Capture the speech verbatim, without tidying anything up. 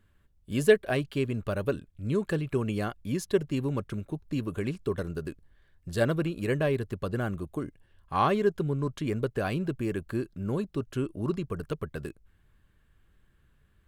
இஸட்ஐகேவின் பரவல் new Caledonia, Easter தீவு மற்றும் குக் தீவுகளில் தொடர்ந்தது, ஜனவரி இரண்டாயிரத்து பதினான்குக்குள் ஆயிரத்து முன்னூற்று எண்பத்து ஐந்து பேருக்கு நோய்த்தொற்று உறுதிப்படுத்தப்பட்டது.